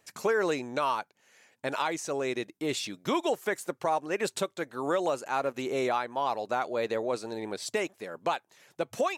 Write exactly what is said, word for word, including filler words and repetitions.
It's clearly not an isolated issue. Google fixed the problem. They just took the gorillas out of the A I model. That way there wasn't any mistake there. But the point